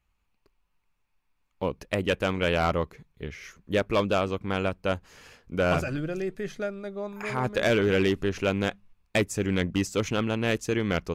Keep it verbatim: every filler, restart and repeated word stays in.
ott egyetemre járok, és gyeplabdázok mellette, de... Az előrelépés lenne, gondolom? Hát előrelépés lenne, egyszerűnek biztos nem lenne egyszerű, mert